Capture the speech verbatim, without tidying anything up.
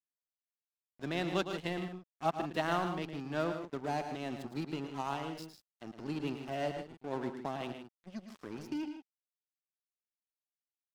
The man looked at him up and down, making note of the ragman's weeping eyes and bleeding head before replying, "Are you crazy?"